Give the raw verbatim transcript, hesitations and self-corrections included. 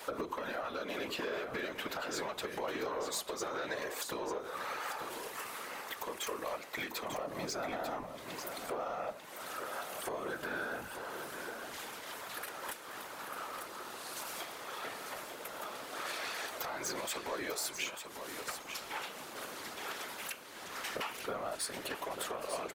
بکنیم الان اینه که بریم تو تنظیمات بایوس با زدن اف و کنترل آلت دیلیت رو من میزنم و وارد تنظیمات بایوس میشه. به محض اینکه کنترل آلت